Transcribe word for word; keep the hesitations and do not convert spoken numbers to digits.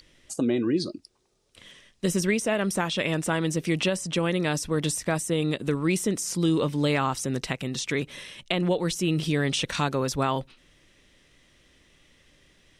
That's the main reason. This is Reset. I'm Sasha Ann Simons. If you're just joining us, we're discussing the recent slew of layoffs in the tech industry and what we're seeing here in Chicago as well.